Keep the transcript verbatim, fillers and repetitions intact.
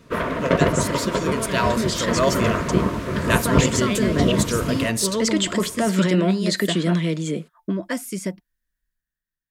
Est-ce que tu profites pas vraiment de ce que tu viens de réaliser?